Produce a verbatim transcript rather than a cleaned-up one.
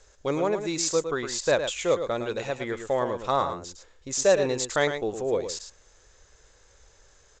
When one of these slippery steps shook under the heavier form of Hans, he said in his tranquil voice,